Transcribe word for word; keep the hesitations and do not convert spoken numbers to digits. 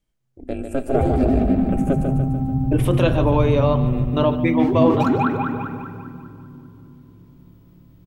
الفترة الفترة الفترة الأبوية، اه نربيهم بقى ون-